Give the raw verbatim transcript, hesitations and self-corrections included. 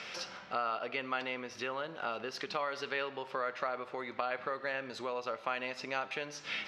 Uh, again, my name is Dylan. Uh, this guitar is available for our Try Before You Buy program as well as our financing options.